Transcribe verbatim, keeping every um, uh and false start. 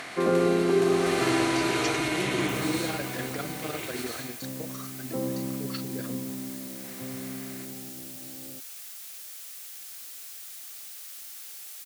Ergamba bei Johannes Koch an der Musikhochschule Hamburg.